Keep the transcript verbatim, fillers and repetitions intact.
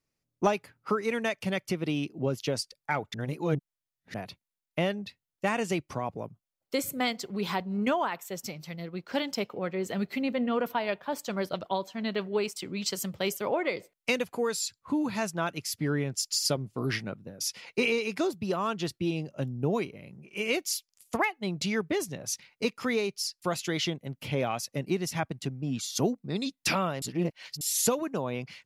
Like, her internet connectivity was just out, and it would and that is a problem. This meant we had no access to internet, we couldn't take orders, and we couldn't even notify our customers of alternative ways to reach us and place their orders. And of course, who has not experienced some version of this? It, it goes beyond just being annoying. It's threatening to your business. It creates frustration and chaos, and it has happened to me so many times. It's so annoying